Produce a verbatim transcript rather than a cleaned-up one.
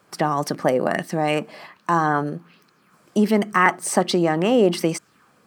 doll to play with, right? Um, even at such a young age, they